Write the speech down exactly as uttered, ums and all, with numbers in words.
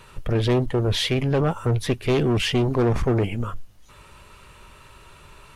presente una sillaba anziché un singolo fonema.